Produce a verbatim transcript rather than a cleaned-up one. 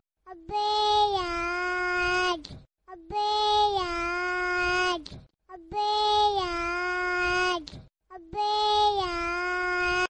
Abeyag, abeyag, abeyag, abeyag.